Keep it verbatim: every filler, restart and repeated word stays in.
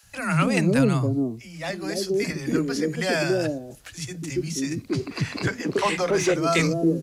Era unos noventa, ¿o no? Y algo de eso tiene. Lo que pasa es que pelea presidente y vice en fondo reservado.